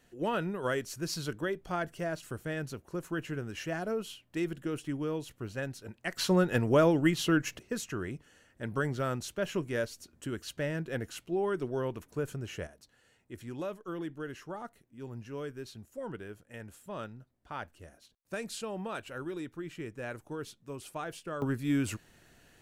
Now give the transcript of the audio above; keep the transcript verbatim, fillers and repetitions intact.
One writes, "This is a great podcast for fans of Cliff Richard and the Shadows. David Ghosty Wills presents an excellent and well-researched history and brings on special guests to expand and explore the world of Cliff and the Shads. If you love early British rock, you'll enjoy this informative and fun podcast." Thanks so much. I really appreciate that. Of course, those five-star reviews